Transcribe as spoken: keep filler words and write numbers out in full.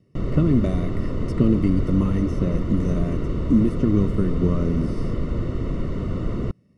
Coming back, it's going to be with the mindset that Mister Wilford was